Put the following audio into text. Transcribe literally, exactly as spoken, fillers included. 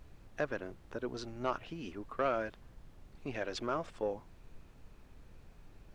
evident that it was not he who cried. He had his mouth full.